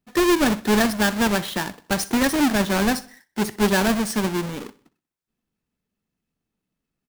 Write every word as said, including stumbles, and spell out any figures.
Té obertures d'arc rebaixat, bastides amb rajoles disposades a sardinell.